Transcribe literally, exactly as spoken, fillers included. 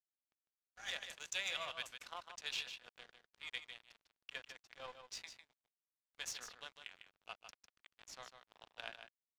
Yeah, the day of, it's a competition that they're competing in to get to go to Mister Olympia. Uh, sorry about that.